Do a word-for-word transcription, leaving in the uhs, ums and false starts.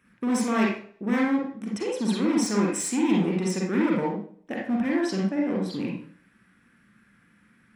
It was like, well, the taste was really so exceedingly disagreeable that comparison fails me.